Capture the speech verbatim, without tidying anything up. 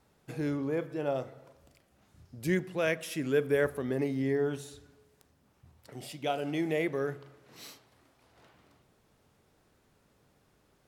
who lived in a duplex. She lived there for many years, and she got a new neighbor.